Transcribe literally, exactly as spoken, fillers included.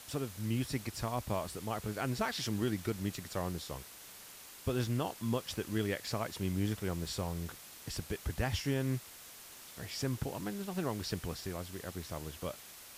sort of muted guitar parts that Mike plays, and there's actually some really good muted guitar on this song, but there's not much that really excites me musically on this song. It's a bit pedestrian, it's very simple. I mean, there's nothing wrong with simplicity, as we, as we established, but